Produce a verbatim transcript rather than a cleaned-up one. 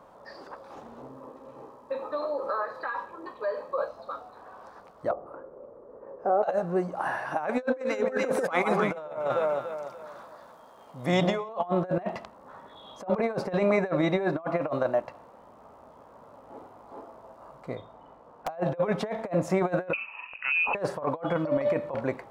To uh, start from the twelfth verse, Swami. Yeah. Uh, have you been able to find the video on the net? Somebody was telling me the video is not yet on the net. Okay. I'll double check and see whether he has forgotten to make it public.